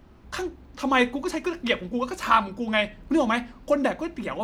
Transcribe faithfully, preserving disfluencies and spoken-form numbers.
ข้างทำไมกูก็ใช้ก๋วยเตี๋ยวของกูก็ชามของกูไงนึกออกไหมคนแดกก๋วยเตี๋ยว